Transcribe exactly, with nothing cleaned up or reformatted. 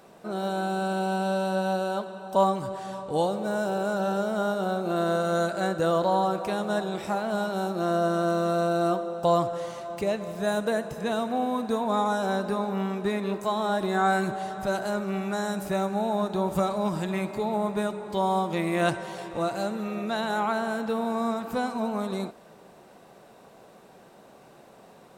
وما أدراك ما الحاقة كذبت ثمود وعاد بالقارعة فأما ثمود فأهلكوا بالطاغية وأما عاد فأهلكوا